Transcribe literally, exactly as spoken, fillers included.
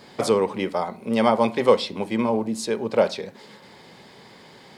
Bardzo ruchliwa, nie ma wątpliwości. Mówimy o ulicy Utracie.